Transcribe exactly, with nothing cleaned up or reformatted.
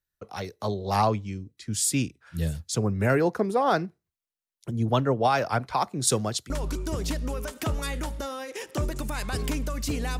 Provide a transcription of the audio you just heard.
I allow you to see. Yeah. So when Mariel comes on, and you wonder why I'm talking so much.